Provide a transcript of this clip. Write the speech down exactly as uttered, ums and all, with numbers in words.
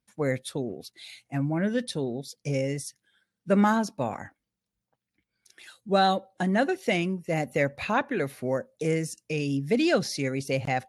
software tools. And one of the tools is the Moz Bar. Well, another thing that they're popular for is a video series they have